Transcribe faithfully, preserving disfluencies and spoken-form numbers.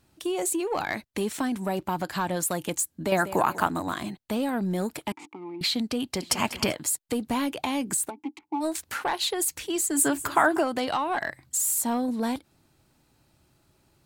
as you are. They find ripe avocados like it's their guac on the line. They are milk expiration date detectives. They bag eggs like the twelve precious pieces of cargo they are. So let